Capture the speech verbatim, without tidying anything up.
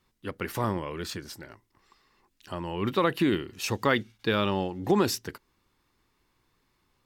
やっぱりファンは嬉しいですね。あのウルトラ Q 初回ってあのゴメスって